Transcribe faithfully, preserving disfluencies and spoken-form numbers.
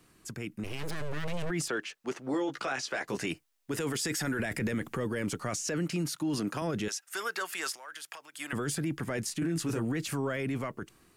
Participate in hands-on learning and research with world-class faculty. With over six hundred academic programs across seventeen schools and colleges, Philadelphia's largest public university provides students with a rich variety of opportunities.